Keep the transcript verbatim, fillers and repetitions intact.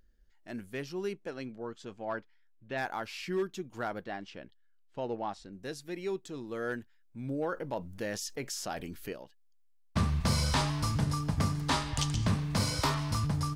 and visually appealing works of art that are sure to grab attention. Follow us in this video to learn more about this exciting field.